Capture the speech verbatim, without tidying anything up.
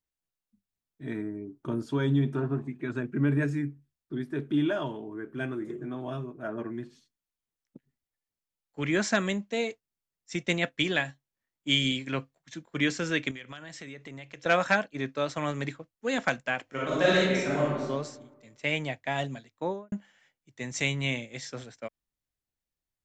eh, con sueño y todo eso, así que, o sea, el primer día sí tuviste pila o de plano dijiste no voy a, do- a dormir. Curiosamente, sí tenía pila. Y lo cu- curioso es de que mi hermana ese día tenía que trabajar y de todas formas me dijo, voy a faltar, pero con tal de que estemos los dos y te enseñe acá el malecón y te enseñe esos restaurantes.